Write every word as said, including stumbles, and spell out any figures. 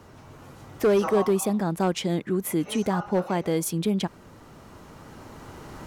作为一个对香港造成如此巨大破坏的行政长，